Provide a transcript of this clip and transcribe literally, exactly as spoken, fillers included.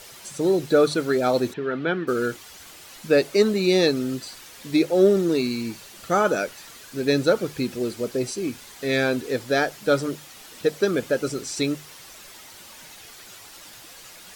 It's a little dose of reality to remember that in the end, the only product that ends up with people is what they see. And if that doesn't hit them, if that doesn't sink